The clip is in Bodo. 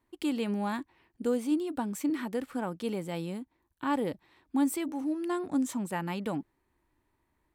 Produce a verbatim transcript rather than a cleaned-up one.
बे गेलेमुआ द'जिनि बांसिन हादोरफोराव गेलेजायो आरो मोनसे बुहुमनां उनसंजानाय दं।